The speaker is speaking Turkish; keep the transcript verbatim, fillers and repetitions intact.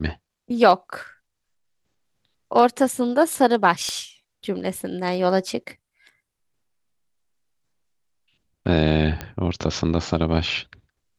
mi? Yok. Ortasında Sarıbaş cümlesinden yola çık. Ee, ortasında Sarıbaş.